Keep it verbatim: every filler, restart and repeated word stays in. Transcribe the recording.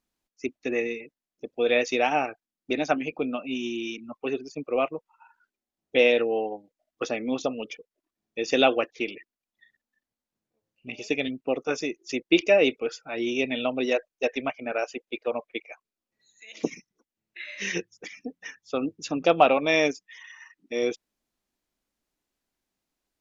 Si te, te podría decir, ah, vienes a México y no, y no puedes irte sin probarlo, pero pues a mí me gusta mucho. Es el aguachile. Me dijiste que no importa si, si pica y pues ahí en el nombre ya, ya te imaginarás si pica o no pica. Sí. Son, son camarones,